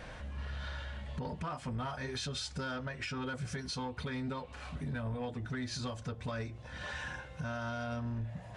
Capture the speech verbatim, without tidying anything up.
But apart from that, it's just uh, make sure everything's all cleaned up, you know, all the grease is off the plate. Um,